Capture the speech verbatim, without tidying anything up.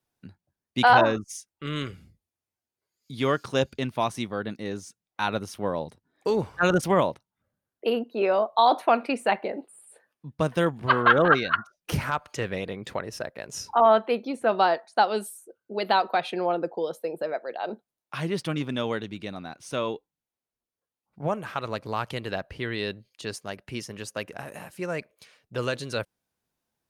Oh. Because Mm. your clip in Fosse Verdon is out of this world. Ooh. Out of this world. Thank you. All twenty seconds. But they're brilliant. Captivating twenty seconds. Oh, thank you so much. That was, without question, one of the coolest things I've ever done. I just don't even know where to begin on that. So one, how to, like, lock into that period, just, like, piece and just, like I I feel like The Legends of